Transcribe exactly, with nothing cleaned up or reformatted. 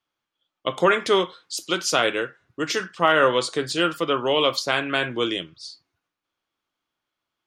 According to Splitsider, Richard Pryor was considered for the role of Sandman Williams.